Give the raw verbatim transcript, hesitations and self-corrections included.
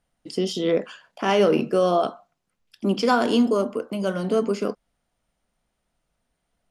其实它有一个，你知道英国不那个伦敦不是有